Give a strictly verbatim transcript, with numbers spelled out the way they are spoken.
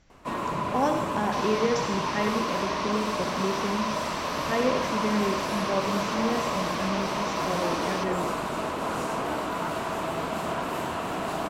All are areas with highly educated populations, higher accident rates involving seniors and amenities for the elderly.